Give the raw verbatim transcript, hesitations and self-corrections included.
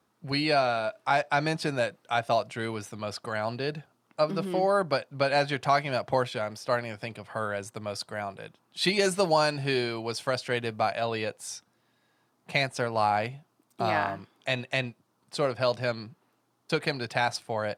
We, uh, I, I mentioned that I thought Drew was the most grounded of the mm-hmm. four, but but as you're talking about Portia, I'm starting to think of her as the most grounded. She is the one who was frustrated by Elliot's cancer lie, um, yeah. and and sort of held him, took him to task for it.